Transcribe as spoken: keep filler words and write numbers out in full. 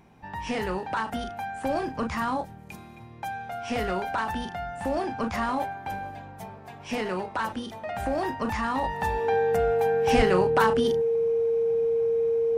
Hello पापी, phone उठाओ। Hello पापी, फोन उठाओ। हेलो पापी, फोन उठाओ। हेलो पापी।